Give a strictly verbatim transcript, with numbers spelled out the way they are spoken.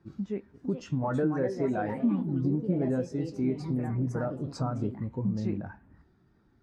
जी। कुछ मॉडल्स ऐसे लाए जिनकी वजह से स्टेट्स में भी बड़ा उत्साह देखने को हमें मिला है।